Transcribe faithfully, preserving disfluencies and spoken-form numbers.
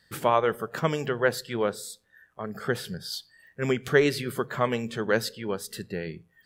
Father, for coming to rescue us on Christmas. And we praise you for coming to rescue us today.